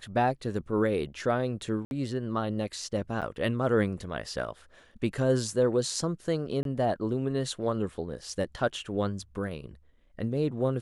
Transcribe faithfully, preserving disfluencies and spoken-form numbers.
back to the parade, trying to reason my next step out, and muttering to myself, because there was something in that luminous wonderfulness that touched one's brain, and made one